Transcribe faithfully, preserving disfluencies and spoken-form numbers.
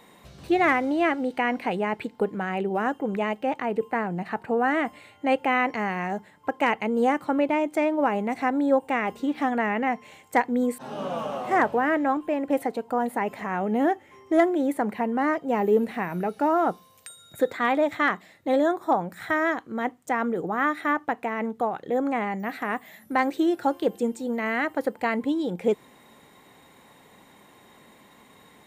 ที่ร้านเนี่ยมีการขายยาผิดกฎหมายหรือว่ากลุ่มยาแก้ไอหรือเปล่านะคะเพราะว่าในการอ่าประกาศอันนี้เขาไม่ได้แจ้งไว้นะคะมีโอกาสที่ทางร้านอ่ะจะมีถ้าหากว่าน้องเป็นเภสัชกรสายขาวเนอะเรื่องนี้สำคัญมากอย่าลืมถามแล้วก็สุดท้ายเลยค่ะในเรื่องของค่ามัดจำหรือว่าค่าประกันก่อนเริ่มงานนะคะบางที่เขาเก็บจริงๆนะประสบการณ์พี่หญิงคือ